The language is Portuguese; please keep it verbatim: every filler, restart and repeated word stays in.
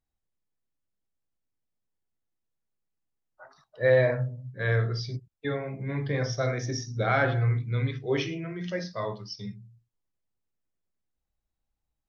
É, é, eu sinto que eu não tenho essa necessidade, não, não me, hoje não me faz falta, assim.